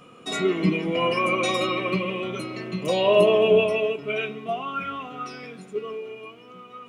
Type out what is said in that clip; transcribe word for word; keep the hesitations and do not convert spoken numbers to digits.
to the world. Open my eyes to the world.